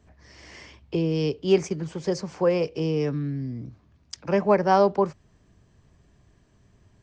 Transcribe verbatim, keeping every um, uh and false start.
Eh, y el, el suceso fue eh, resguardado por